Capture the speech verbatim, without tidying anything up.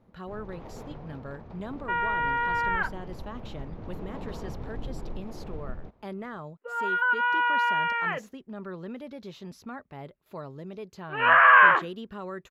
Power Rank Sleep Number number one in customer satisfaction with mattresses purchased in-store. And now, save fifty percent on the Sleep Number limited edition smart bed for a limited time. For J D Power